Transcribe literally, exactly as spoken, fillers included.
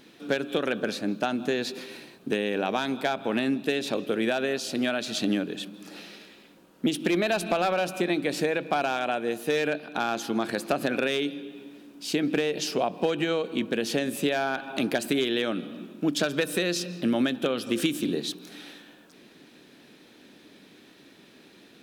Expertos, representantes de la banca, ponentes, autoridades, señoras y señores. Mis primeras palabras tienen que ser para agradecer a Su Majestad el Rey siempre su apoyo y presencia en Castilla y León, muchas veces en momentos difíciles.